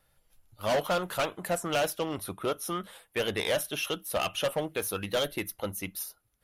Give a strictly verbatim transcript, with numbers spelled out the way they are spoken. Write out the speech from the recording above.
Rauchern Krankenkassenleistungen zu kürzen, wäre der erste Schritt zur Abschaffung des Solidaritätsprinzips.